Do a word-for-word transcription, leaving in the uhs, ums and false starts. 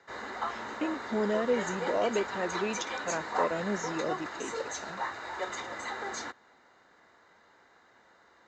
این هنر زیبا به تدریج طرفداران زیادی پیدا کرد.